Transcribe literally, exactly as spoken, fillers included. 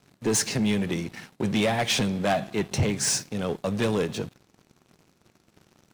this community with the action that it takes, you know, a village of